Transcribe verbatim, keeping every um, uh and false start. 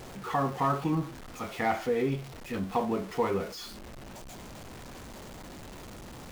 car parking, a cafe, and public toilets.